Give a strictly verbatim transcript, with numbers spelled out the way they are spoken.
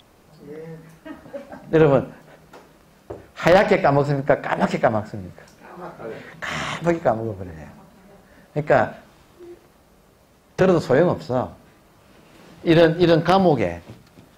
예. 여러분 하얗게 까먹습니까? 까맣게 까먹습니까? 까맣게 까먹어버려요. 그러니까 들어도 소용없어. 이런 이런 감옥에